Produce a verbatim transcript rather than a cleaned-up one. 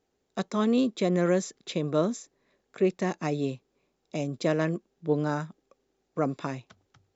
Attorney General's Chambers Kreta Ayer and Jalan Bunga Rampai